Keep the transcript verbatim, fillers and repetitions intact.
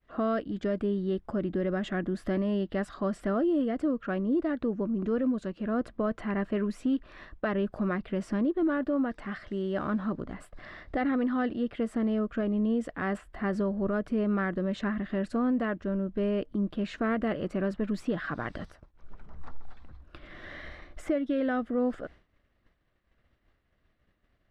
ها ایجاد یک کریدور بشردوستانه یکی از خواسته‌های هیئت اوکراینی در دومین دور مذاکرات با طرف روسی برای کمک رسانی به مردم و تخلیه آنها بوده است. در همین حال یک رسانه اوکراینی نیز از تظاهرات مردم شهر خرسون در جنوب این کشور در اعتراض به روسیه خبر داد. سرگئی لاوروف